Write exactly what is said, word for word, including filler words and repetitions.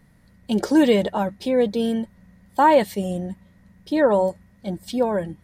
Included are pyridine, thiophene, pyrrole, and furan.